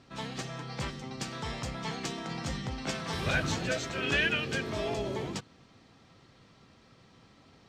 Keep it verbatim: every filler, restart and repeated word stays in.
That's just a little bit more.